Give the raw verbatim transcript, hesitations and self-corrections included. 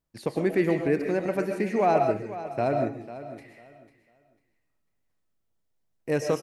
Ele só come feijão preto quando é pra fazer feijoada, sabe? É só